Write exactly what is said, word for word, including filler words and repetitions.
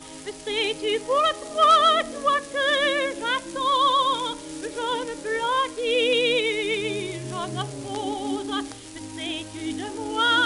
Sais-tu pourquoi toi que j'attends, je me blottis, je me pose, sais-tu de moi?